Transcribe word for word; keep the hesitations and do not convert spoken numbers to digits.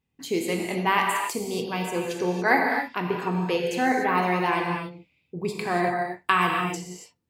choosing, and that's to make myself stronger and become better rather than weaker and